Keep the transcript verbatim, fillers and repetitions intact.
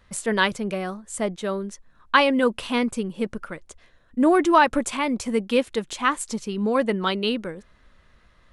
Mister Nightingale, said Jones, I am no canting hypocrite, nor do I pretend to the gift of chastity more than my neighbours.